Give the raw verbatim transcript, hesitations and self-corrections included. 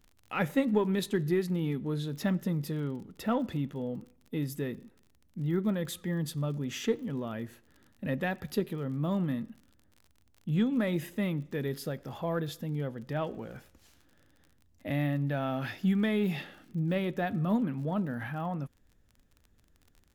I think what Mister Disney was attempting to tell people is that you're going to experience some ugly shit in your life, and at that particular moment, you may think that it's like the hardest thing you ever dealt with. And uh, you may, may at that moment wonder how in the